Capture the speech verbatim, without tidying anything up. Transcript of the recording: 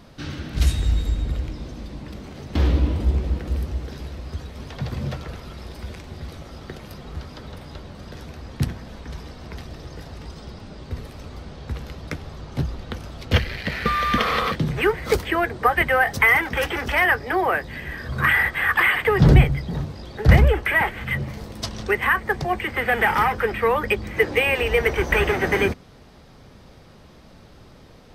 You've secured Bagadur and taken care of Noor. I have to admit, I'm very impressed. With half the fortresses under our control, it's severely limited Pagan's ability.